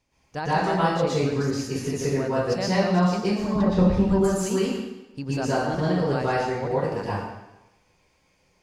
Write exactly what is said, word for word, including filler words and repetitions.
Doctor Michael J. Bruce is considered one of the ten most influential people in sleep. He was on the clinical advisory board at the time.